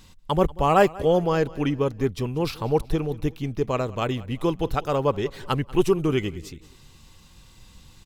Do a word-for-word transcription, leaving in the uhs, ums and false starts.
আমার পাড়ায় কম আয়ের পরিবারদের জন্য সামর্থ্যের মধ্যে কিনতে পারার বাড়ির বিকল্প থাকার অভাবে আমি প্রচণ্ড রেগে গেছি।